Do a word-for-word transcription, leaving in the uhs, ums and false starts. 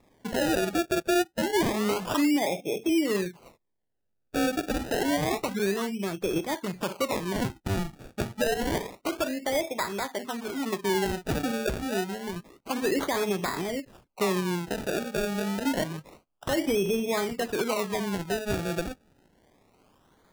thể hiện cái tấm lòng âm mộ của cái người sự nhớ và người luôn mà chị rất là phục cái bạn đó. Cái kinh tế thì bạn đó sẽ không hiểu là một người là có kinh tế người, nhưng mà không hiểu sao mà bạn ấy cùng ca sĩ đến đến tới gì đi ra những ca sĩ vô danh là